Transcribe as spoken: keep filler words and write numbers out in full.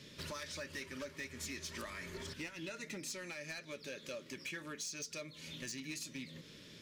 flashlight, they can look, they can see it's drying. Yeah, another concern I had with the, the, the PureVert system is it used to be